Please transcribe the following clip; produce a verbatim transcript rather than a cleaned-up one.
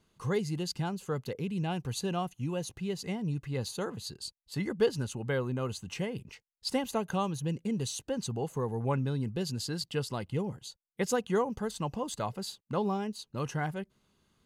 Crazy discounts for up to eighty-nine percent off U S P S and U P S services, so your business will barely notice the change. Stamps dot com has been indispensable for over one million businesses just like yours. It's like your own personal post office. No lines, no traffic.